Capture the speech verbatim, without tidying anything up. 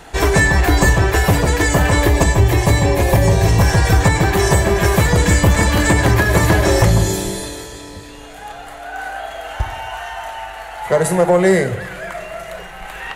Ευχαριστούμε πολύ.